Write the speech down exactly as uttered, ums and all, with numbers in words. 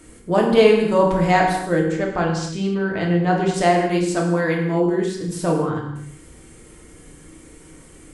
One day we go perhaps for a trip on a steamer, and another Saturday somewhere in motors, and so on.